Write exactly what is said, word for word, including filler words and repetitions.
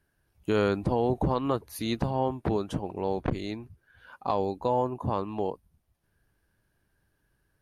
羊肚菌栗子湯伴松露片，牛肝菌末